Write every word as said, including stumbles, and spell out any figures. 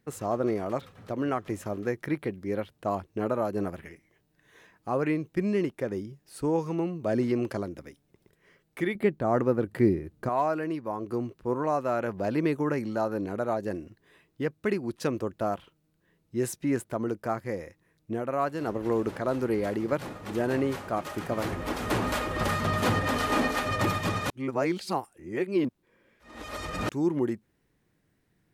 சாதனையாளர் தமிழ்நாட்டை சார்ந்த கிரிக்கெட் வீரர் தா நடராஜன் அவர்கள். அவரின் பின்னணி கதை சோகமும் வலியும் கலந்தவை. கிரிக்கெட் ஆடுவதற்கு காலணி வாங்கும் பொருளாதார வலிமை கூட இல்லாத நடராஜன் எப்படி உச்சம் தொட்டார்? எஸ்பிஎஸ் தமிழுக்காக நடராஜன் அவர்களோடு கலந்துரையாடியவர் ஜனனி கார்த்திக் அவர்கள். டூர் முடி